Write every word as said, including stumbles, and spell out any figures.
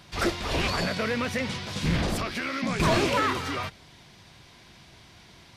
侮れません。避けられまい。